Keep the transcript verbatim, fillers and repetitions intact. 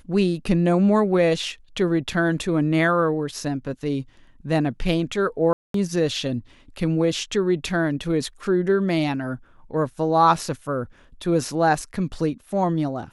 We can no more wish to return to a narrower sympathy than a painter or a musician can wish to return to his cruder manner, or a philosopher to his less complete formula.